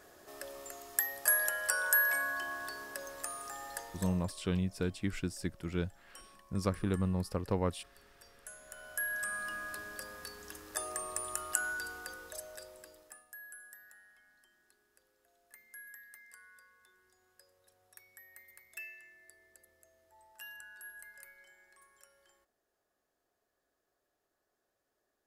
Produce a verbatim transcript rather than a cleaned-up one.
Chodzą na strzelnicę ci wszyscy, którzy za chwilę będą startować.